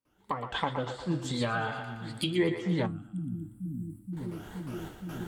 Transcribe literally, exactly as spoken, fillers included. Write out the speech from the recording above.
摆摊的市集啊、音乐季啊，